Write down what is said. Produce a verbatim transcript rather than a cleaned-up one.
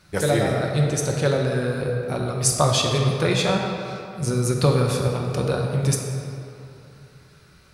אם תסתכל על המספר שבעים ותשע, זה טוב ויפה, אבל אתה יודע, אם תסתכל...